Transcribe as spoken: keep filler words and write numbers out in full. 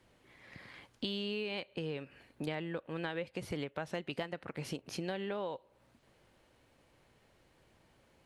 Y eh, ya lo, una vez que se le pasa el picante, porque si, si no lo